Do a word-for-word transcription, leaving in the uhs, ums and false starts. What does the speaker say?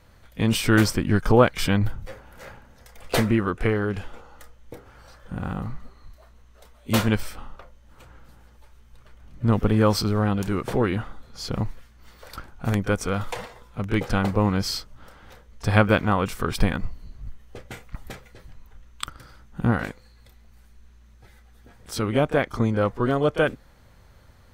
ensures that your collection can be repaired, uh, even if nobody else is around to do it for you. So I think that's a, a big time bonus to have that knowledge firsthand. Alright, so we got that cleaned up. We're going to let that